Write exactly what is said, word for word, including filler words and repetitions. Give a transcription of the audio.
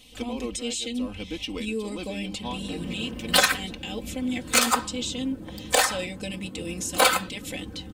competition, you are going to be unique and stand out from your competition, so you're going to be doing something different.